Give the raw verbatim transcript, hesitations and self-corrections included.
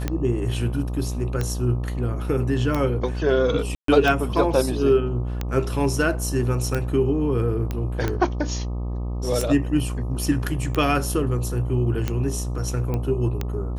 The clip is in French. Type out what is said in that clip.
mais je doute que ce n'est pas ce prix-là. Déjà, donc, euh, au-dessus de la France, euh, un transat, c'est vingt-cinq euros. Euh, donc, euh, voilà. Si c'est plus, ou c'est le prix du parasol, vingt-cinq euros. La journée, c'est pas cinquante euros. Donc, euh,